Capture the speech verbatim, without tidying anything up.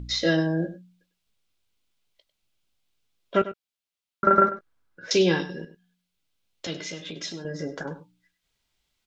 Sim, ah, tem que ser fim de semana então.